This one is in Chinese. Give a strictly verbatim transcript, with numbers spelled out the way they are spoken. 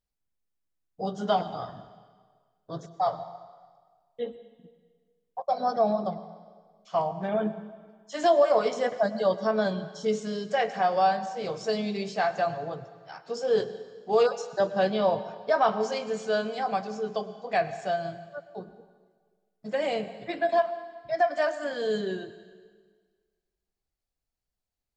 我知道的，我知道，就我懂，我懂，我懂。好，没问题。其实我有一些朋友，他们其实在台湾是有生育率下降的问题啊。就是我有几个朋友，要么不是一直生，要么就是都不敢生。我对，因为那他，因为他们家是